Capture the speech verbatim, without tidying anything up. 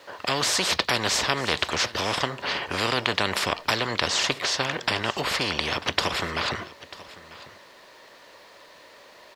Aus Sicht eines Hamlet gesprochen, würde dann vor allem das Schicksal einer Ophelia betroffen machen.